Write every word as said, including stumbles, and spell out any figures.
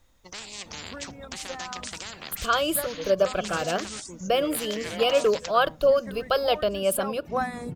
ಸ್ಥಾಯಿ ಸೂತ್ರದ ಪ್ರಕಾರ ಬೆನ್ಝೀನ್ ಎರಡು ಆರ್ಥೋ ದ್ವಿಪಲ್ಲಟನೆಯ ಸಂಯುಕ್ತ